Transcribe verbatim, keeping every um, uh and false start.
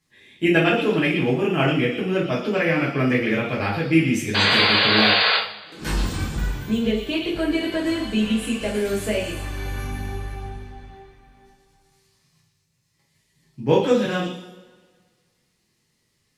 இந்த மருத்துவமனையில் ஒவ்வொரு நாளும் எட்டு முதல் பத்து வரையான குழந்தைகள் இறப்பதாக பிபிசியிடம் தெரிவித்துள்ளார். நீங்கள் கேட்டுக்கொண்டிருப்பது பிபிசி தமிழோசை. போகோ ஹராம்